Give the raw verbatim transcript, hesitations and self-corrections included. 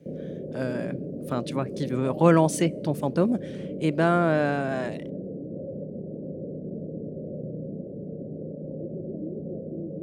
Heu, enfin, tu vois, qui veut relancer ton fantôme et ben, heu